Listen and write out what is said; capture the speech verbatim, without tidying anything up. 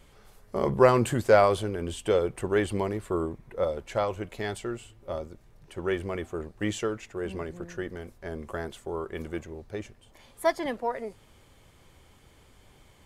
Uh, around two thousand, and it's to, to raise money for uh, childhood cancers, uh, to raise money for research, to raise mm-hmm. money for treatment, and grants for individual patients. Such an important